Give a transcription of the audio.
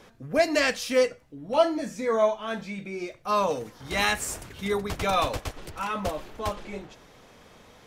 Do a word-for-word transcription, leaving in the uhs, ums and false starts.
Win that shit. one to zero on G B. Oh, yes. Here we go. I'm a fucking...